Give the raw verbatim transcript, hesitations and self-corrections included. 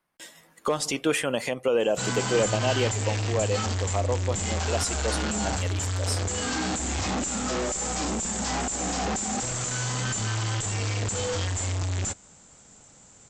Constituye un ejemplo de la arquitectura canaria que conjuga elementos barrocos, neoclásicos y manieristas.